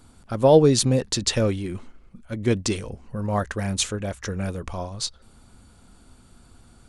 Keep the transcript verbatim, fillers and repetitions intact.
"I've always meant to tell you a good deal," remarked Ransford after another pause.